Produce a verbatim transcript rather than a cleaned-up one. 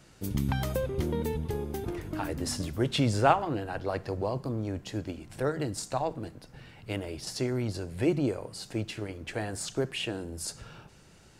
Hi, this is Richie Zalon, and I'd like to welcome you to the third installment in a series of videos featuring transcriptions